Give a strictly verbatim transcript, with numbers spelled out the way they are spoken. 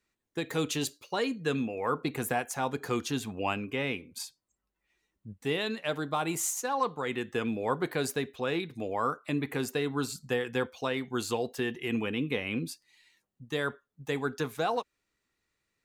The coaches played them more because that's how the coaches won games. Then everybody celebrated them more because they played more and because they res- their their play resulted in winning games. Their, they were developed